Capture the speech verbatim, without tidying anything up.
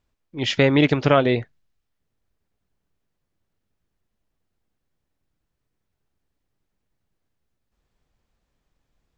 مش فاهم، مين اللي كان بيتفرج عليه؟